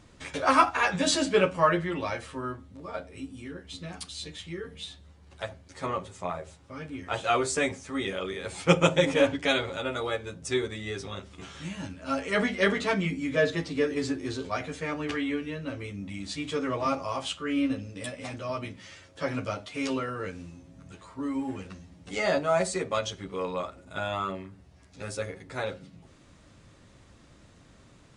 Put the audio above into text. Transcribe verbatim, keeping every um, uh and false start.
How, how, this has been a part of your life for, what, eight years now? Six years? I, coming up to five. Five years. I, I was saying three earlier. like I kind of, I don't know where the two of the years went. Man, uh, every every time you, you guys get together, is it is it like a family reunion? I mean, do you see each other a lot off screen and and all? I mean, talking about Taylor and the crew and. Yeah, no, I see a bunch of people a lot. Um, there's like a kind of.